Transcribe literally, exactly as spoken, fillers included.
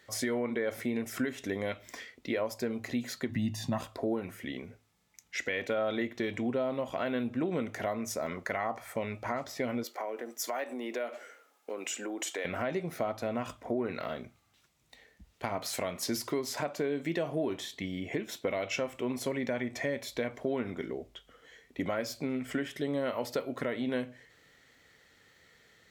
der vielen Flüchtlinge, die aus dem Kriegsgebiet nach Polen fliehen. Später legte Duda noch einen Blumenkranz am Grab von Papst Johannes Paul der Zweite nieder und lud den Heiligen Vater nach Polen ein. Papst Franziskus hatte wiederholt die Hilfsbereitschaft und Solidarität der Polen gelobt. Die meisten Flüchtlinge aus der Ukraine